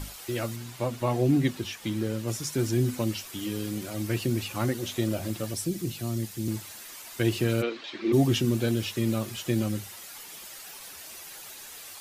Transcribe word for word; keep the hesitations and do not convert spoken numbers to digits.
Ja, wa warum gibt es Spiele? Was ist der Sinn von Spielen? Ähm, welche Mechaniken stehen dahinter? Was sind Mechaniken? Welche psychologischen Modelle stehen da, stehen damit